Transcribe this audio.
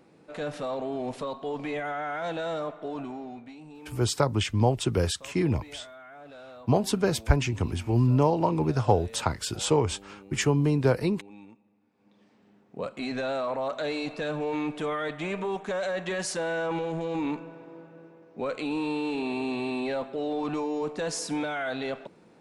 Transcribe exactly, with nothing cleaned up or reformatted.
To establish Malta-based Q NOPs. Malta-based pension companies will no longer withhold tax at source, which will mean their income. وَإِذَا رَأَيْتَهُمْ تُعْجِبُكَ أَجْسَامُهُمْ وَإِنْ يَقُولُوا تَسْمَعْ لِقَوْلِهِمْ